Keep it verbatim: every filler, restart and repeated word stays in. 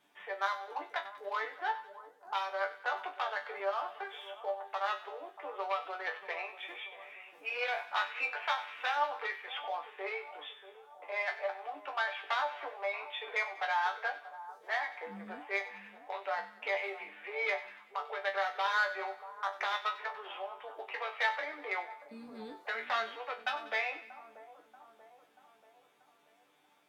ensinar muita coisa, para, tanto para crianças como para adultos ou adolescentes, e a fixação desses conceitos é, é muito mais facilmente lembrada, né? Quer dizer, você, quando quer reviver uma coisa agradável, acaba vendo junto o que você aprendeu. Uhum. Então isso ajuda também